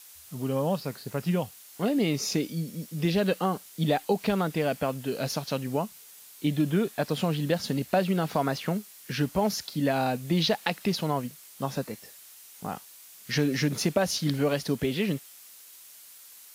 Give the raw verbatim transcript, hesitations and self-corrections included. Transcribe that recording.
Au bout d'un moment, c'est, c'est fatigant. Ouais, mais c'est il, il, déjà de un, il a aucun intérêt à perdre de, à sortir du bois. Et de deux, attention Gilbert, ce n'est pas une information. Je pense qu'il a déjà acté son envie dans sa tête. Voilà. Je, je ne sais pas s'il veut rester au P S G. Je ne